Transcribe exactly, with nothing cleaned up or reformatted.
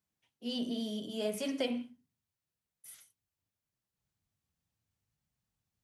y, y, y decirte,